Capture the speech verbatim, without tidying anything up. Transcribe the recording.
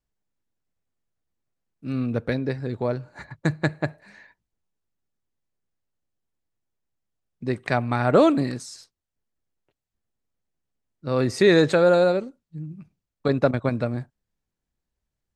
Mm, depende de cuál. De camarones. Ay, sí, de hecho, a ver, a ver, a ver. Mm, Cuéntame, cuéntame.